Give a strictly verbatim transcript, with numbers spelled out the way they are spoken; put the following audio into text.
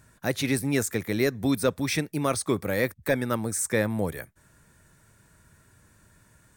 А через несколько лет будет запущен и морской проект «Каменномысское море».